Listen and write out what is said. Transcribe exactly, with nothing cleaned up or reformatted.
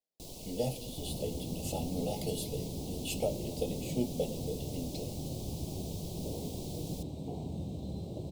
He left his estate to Nathaniel Eckersley, instructed that it should benefit Hinckley.